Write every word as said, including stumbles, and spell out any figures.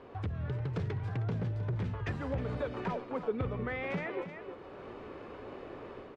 If your woman steps out with another man,